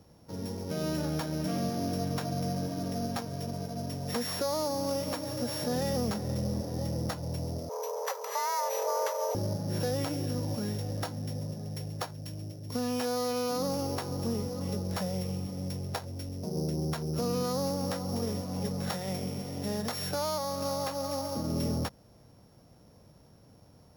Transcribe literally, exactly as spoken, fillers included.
It's always the same. Fade away when you're alone with your pain. Alone with your pain, and it's all on you.